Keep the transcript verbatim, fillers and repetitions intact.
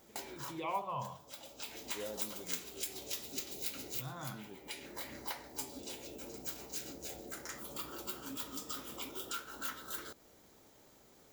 Diana. Ja, die sind nicht. Ah.